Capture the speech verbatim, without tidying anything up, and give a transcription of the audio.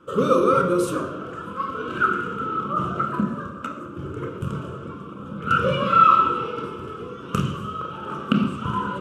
Oui, oui, bien sûr.